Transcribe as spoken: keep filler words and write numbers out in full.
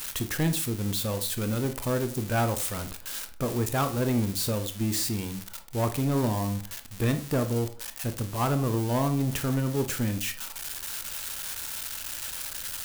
to transfer themselves to another part of the battlefront, but without letting themselves be seen, walking along, bent double, at the bottom of a long interminable trench,